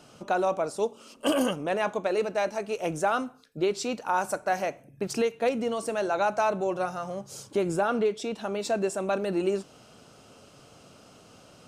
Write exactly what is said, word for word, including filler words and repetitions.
कल और परसों मैंने आपको पहले ही बताया था कि एग्जाम डेट शीट आ सकता है। पिछले कई दिनों से मैं लगातार बोल रहा हूं कि एग्जाम डेट शीट हमेशा दिसंबर में रिलीज